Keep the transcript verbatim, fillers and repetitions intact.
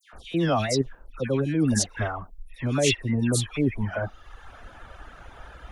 Keen eyes, but they were luminous now, an emotion in them sweeping her.